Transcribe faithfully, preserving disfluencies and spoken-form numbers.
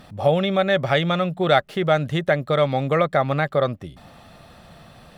ଭଉଣୀମାନେ ଭାଇମାନଙ୍କୁ ରାକ୍ଷୀ ବାନ୍ଧି ତାଙ୍କର ମଙ୍ଗଳ କାମନା କରନ୍ତି ।